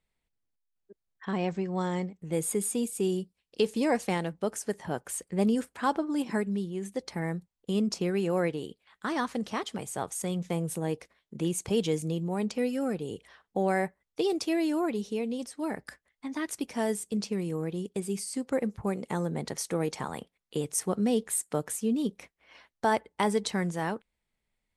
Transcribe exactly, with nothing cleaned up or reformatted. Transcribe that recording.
Hi, everyone. This is Cece. If you're a fan of books with hooks, then you've probably heard me use the term interiority. I often catch myself saying things like, these pages need more interiority, or the interiority here needs work. And that's because interiority is a super important element of storytelling. It's what makes books unique. But as it turns out,